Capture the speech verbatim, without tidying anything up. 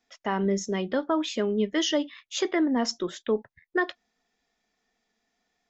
tamy znajdował się nie wyżej siedemnastu stóp nad